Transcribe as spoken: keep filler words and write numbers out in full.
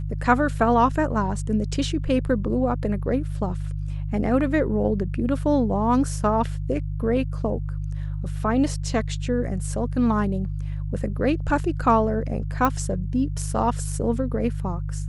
The cover fell off at last, and the tissue paper blew up in a great fluff, and out of it rolled a beautiful, long, soft, thick gray cloak of finest texture and silken lining, with a great puffy collar and cuffs of deep, soft, silver gray fox.